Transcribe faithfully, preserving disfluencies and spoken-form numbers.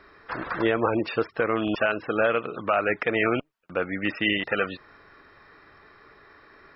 የማንቸስተሩን ቻንስለር ባለቅኔውን በቢቢሲ ቴሌቪዥን